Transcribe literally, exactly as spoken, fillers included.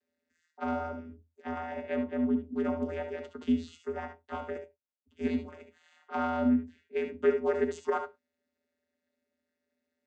Um, uh, and, and we, we don't really have the expertise for that topic anyway. Um, it, but what had struck